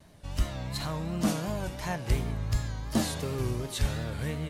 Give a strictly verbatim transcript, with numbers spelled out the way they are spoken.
छाउन थाले जस्तो छ है